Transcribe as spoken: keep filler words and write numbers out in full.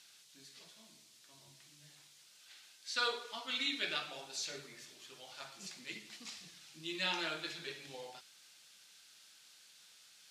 It's got on, gone on from there. So I will leave in that rather sobering thought of what happens to me. And you now know a little bit more about